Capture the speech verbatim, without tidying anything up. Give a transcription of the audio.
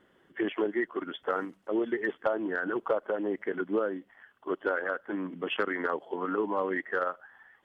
پێشمەرگەی کوردستان ئەوە لە ئێستانیا لەو کاتانەی کە لە دوای کۆتایهاتن بە شەڕی ناوخۆ لەو ماوەی کە